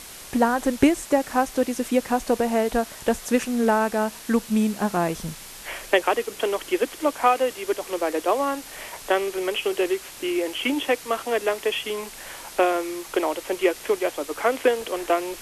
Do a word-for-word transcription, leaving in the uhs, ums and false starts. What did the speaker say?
Blasen, bis der Castor, diese vier Castor-Behälter, das Zwischenlager Lubmin erreichen? Ja, gerade gibt es dann noch die Sitzblockade, die wird noch eine Weile dauern. Dann sind Menschen unterwegs, die einen Schienencheck machen entlang der Schienen. Ähm, genau, das sind die Aktionen, die erstmal bekannt sind, und dann